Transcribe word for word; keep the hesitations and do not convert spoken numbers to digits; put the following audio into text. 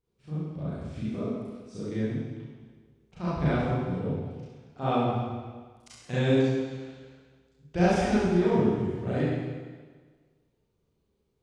by FIFA. So again, top half of the middle. Um, and that's kind of the overview, right?